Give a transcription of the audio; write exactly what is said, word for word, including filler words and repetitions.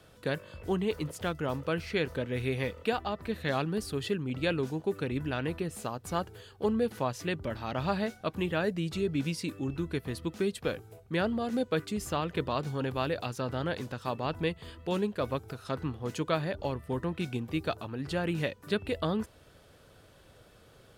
कर उन्हें इंस्टाग्राम पर शेयर कर रहे हैं। क्या आपके ख्याल में सोशल मीडिया लोगों को करीब लाने के साथ साथ उनमें फासले बढ़ा रहा है? अपनी राय दीजिए बीबीसी उर्दू के फेसबुक पेज पर। म्यांमार में पच्चीस साल के बाद होने वाले आजादाना इंतखाबात में पोलिंग का वक्त खत्म हो चुका है और वोटों की गिनती का अमल जारी है, जबकि आंग